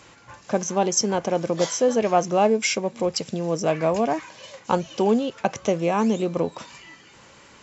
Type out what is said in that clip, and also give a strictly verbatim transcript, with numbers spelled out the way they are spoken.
как звали сенатора друга Цезаря, возглавившего против него заговора, Антоний Октавиан или Брук.